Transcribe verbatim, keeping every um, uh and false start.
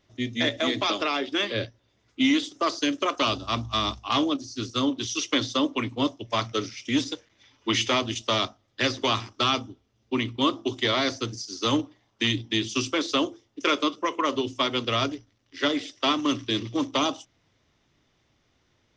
de, de, é, é um para trás, né? É. E isso está sendo tratado. Há, há, há uma decisão de suspensão, por enquanto, por parte da Justiça. O Estado está resguardado, por enquanto, porque há essa decisão de, de suspensão. Entretanto, o procurador Fábio Andrade já está mantendo contatos